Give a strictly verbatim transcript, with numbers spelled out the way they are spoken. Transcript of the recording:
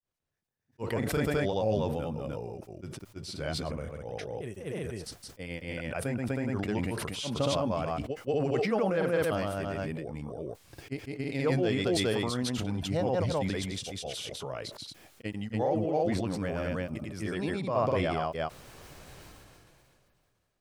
Look, I think, I think all of them know that this is out of control. It, it, it is. And I think, think they're looking for somebody. What, what you don't have to find anymore. In the old days, for instance, you had all these baseball strikes. And you were always looking around, is there anybody out